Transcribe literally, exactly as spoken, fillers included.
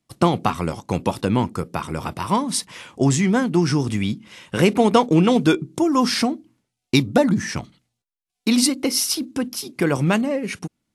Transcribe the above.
tant par leur comportement que par leur apparence, aux humains d'aujourd'hui, répondant au nom de Polochon et Baluchon. Ils étaient si petits que leur manège